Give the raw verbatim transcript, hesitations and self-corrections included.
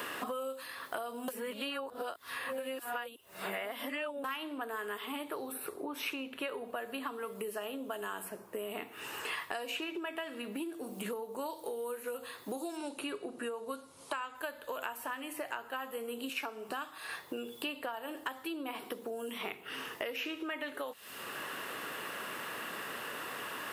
मछलियों का डिजाइन बनाना है तो उस उस शीट के ऊपर भी हम लोग डिजाइन बना सकते हैं। शीट मेटल विभिन्न उद्योगों और बहुमुखी उपयोगों, ताकत और आसानी से आकार देने की क्षमता के कारण अति महत्वपूर्ण है। शीट मेटल का